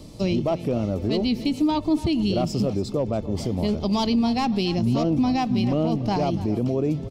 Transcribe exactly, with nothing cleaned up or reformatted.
Foi. E bacana, viu? Foi difícil, mas eu consegui. Graças a Deus. Qual é o bairro que você mora? Eu, eu moro em Mangabeira, Man- só que Mangabeira, Mangabeira, eu morei